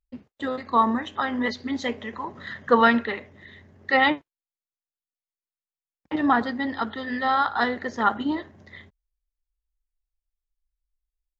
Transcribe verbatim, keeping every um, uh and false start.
जो कॉमर्स और investment sector को गवर्न करे। करंट माजिद बिन अब्दुल्ला अल कसाबी हैं।